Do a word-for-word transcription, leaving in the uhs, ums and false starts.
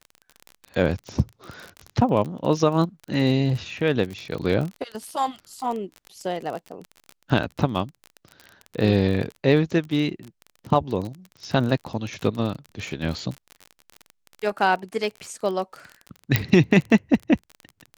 Evet. Tamam. O zaman eee, şöyle bir şey oluyor. Şöyle son son söyle bakalım. Ha, tamam. Hı. Eee, evde bir tablonun seninle konuştuğunu düşünüyorsun. Yok abi direkt psikolog.